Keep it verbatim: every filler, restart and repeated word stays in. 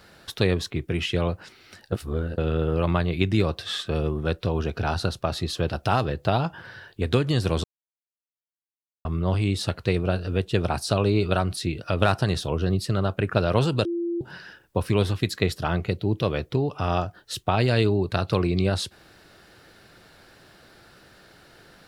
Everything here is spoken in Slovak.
Dostojevský prišiel v románe Idiot s vetou, že krása spasí svet. A tá veta je dodnes rozhodnutá. A mnohí sa k tej vete vracali v rámci vrátane Solženicina napríklad a rozoberajú po filozofickej stránke túto vetu a spájajú táto línia s